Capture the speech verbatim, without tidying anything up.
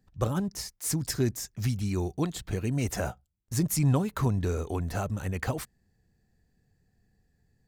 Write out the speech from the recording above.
Brand, Zutritt, Video und Perimeter. Sind Sie Neukunde und haben eine Kauf...